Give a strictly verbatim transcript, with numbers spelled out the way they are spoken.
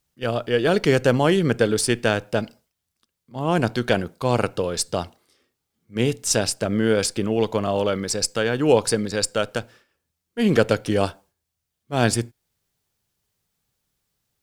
Ja, ja jälkikäteen mä oon ihmetellyt sitä, että mä oon aina tykännyt kartoista, metsästä myöskin, ulkona olemisesta ja juoksemisesta, että minkä takia mä en sitten